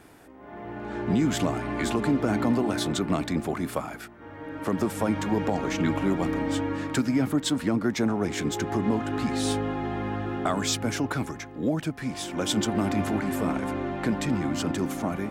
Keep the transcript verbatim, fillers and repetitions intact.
Newsline is looking back on the lessons of nineteen forty-five. From the fight to abolish nuclear weapons, to the efforts of younger generations to promote peace. Our special coverage, War to Peace, Lessons of nineteen forty-five, continues until Friday.